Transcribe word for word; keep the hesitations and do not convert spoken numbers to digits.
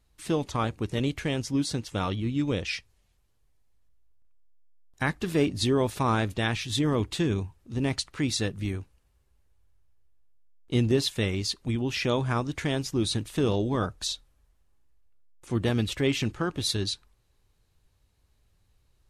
fill type with any translucence value you wish. Activate zero five dash zero two, the next preset view. In this phase, we will show how the translucent fill works. For demonstration purposes,